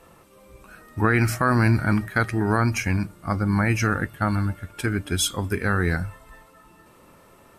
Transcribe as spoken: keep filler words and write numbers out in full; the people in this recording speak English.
Grain farming and cattle ranching are the major economic activities of the area.